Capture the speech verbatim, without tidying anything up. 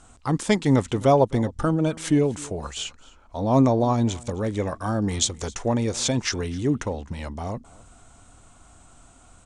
I'm thinking of developing a permanent field force, along the lines of the regular armies of the twentieth century you told me about.